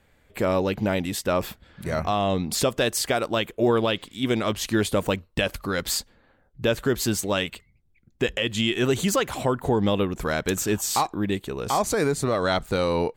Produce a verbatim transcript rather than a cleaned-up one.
Uh, like nineties stuff, yeah. Um, stuff that's got it like, or like even obscure stuff like Death Grips. Death Grips is like the edgy. It, like, he's like hardcore melded with rap. It's it's I'll, ridiculous. I'll say this about rap though: